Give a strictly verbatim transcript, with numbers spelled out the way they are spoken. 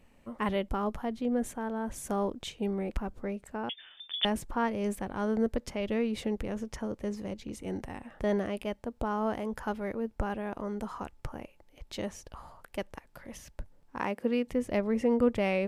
Added bao bhaji masala, salt, turmeric, paprika. Best part is that other than the potato, you shouldn't be able to tell that there's veggies in there. Then I get the bao and cover it with butter on the hot plate. It just, oh, get that crisp. I could eat this every single day